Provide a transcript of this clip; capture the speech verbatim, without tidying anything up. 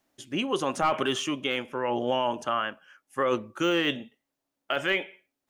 he was on top of this shoot game for a long time, for a good, I think